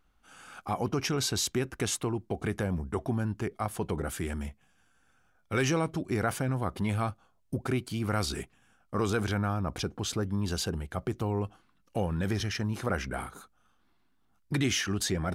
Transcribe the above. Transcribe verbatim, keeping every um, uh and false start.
A otočil se zpět ke stolu pokrytému dokumenty a fotografiemi. Ležela tu i Raffénova kniha Ukrytí vrazy, rozevřená na předposlední ze sedmi kapitol o nevyřešených vraždách. Když Lucie